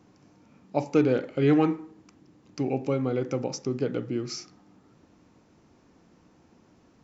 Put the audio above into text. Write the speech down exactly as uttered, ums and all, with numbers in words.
after that I didn't want to open my letterbox to get the bills